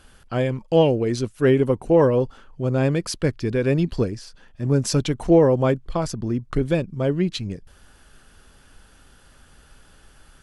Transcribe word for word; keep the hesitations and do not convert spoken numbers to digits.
I am always afraid of a quarrel when I am expected at any place, and when such a quarrel might possibly prevent my reaching it.